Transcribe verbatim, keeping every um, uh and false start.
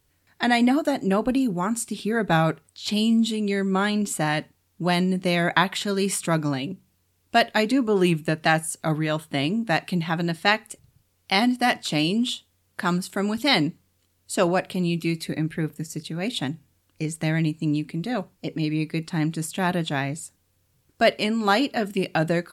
And I know that nobody wants to hear about changing your mindset when they're actually struggling. But I do believe that that's a real thing that can have an effect, and that change comes from within. So what can you do to improve the situation? Is there anything you can do? It may be a good time to strategize. But in light of the other